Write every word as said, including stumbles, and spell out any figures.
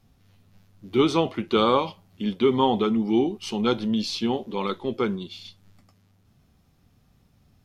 Deux ans plus tard, il demande à nouveau son admission dans la compagnie.